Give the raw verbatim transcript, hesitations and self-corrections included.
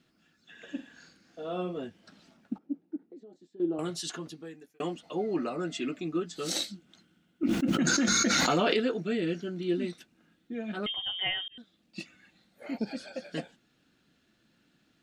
Oh, man. It's nice to see Lawrence has come to be in the films. Oh, Lawrence, you're looking good, son. I like your little beard under your lip. Yeah.